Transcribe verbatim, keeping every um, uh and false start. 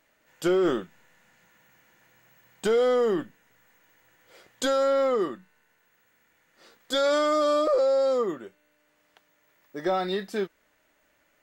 Dude. Dude. Dude. Dude. The guy on YouTube.